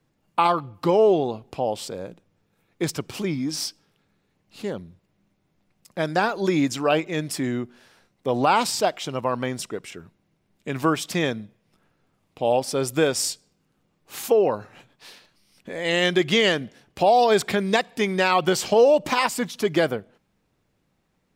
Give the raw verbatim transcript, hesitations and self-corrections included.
Our goal, Paul said, is to please him. And that leads right into the last section of our main scripture. In verse ten, Paul says this, for. And again, Paul is connecting now this whole passage together.